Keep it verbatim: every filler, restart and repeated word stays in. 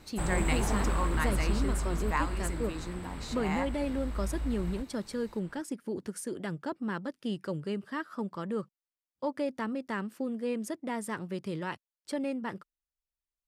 Chỉ muốn thư giãn, giải trí mà còn yêu thích cá cược. Bởi nơi đây luôn có rất nhiều những trò chơi cùng các dịch vụ thực sự đẳng cấp mà bất kỳ cổng game khác không có được. OK tám mươi tám Full Game rất đa dạng về thể loại, cho nên bạn